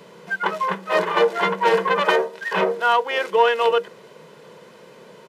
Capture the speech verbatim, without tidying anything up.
Now we're going over to